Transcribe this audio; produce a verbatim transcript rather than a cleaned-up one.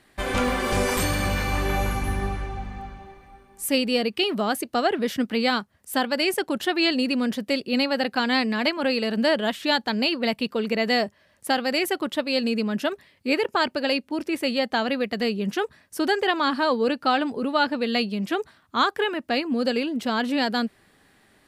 செய்தி அறிக்கை வாசிப்பவர் விஷ்ணுபிரியா. சர்வதேச குற்றவியல் நீதிமன்றத்தில் இணைவதற்கான நடைமுறையிலிருந்து ரஷ்யா தன்னை விலக்கிக் கொள்கிறது. சர்வதேச குற்றவியல் நீதிமன்றம் எதிர்பார்ப்புகளை பூர்த்தி செய்ய தவறிவிட்டது என்றும் சுதந்திரமாக ஒரு காலம் உருவாகவில்லை என்றும் ஆக்கிரமிப்பை முதலில் ஜார்ஜியாதான்